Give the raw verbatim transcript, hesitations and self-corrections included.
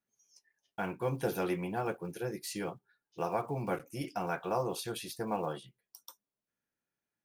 En comptes d'eliminar la contradicció, la va convertir en la clau del seu sistema lògic.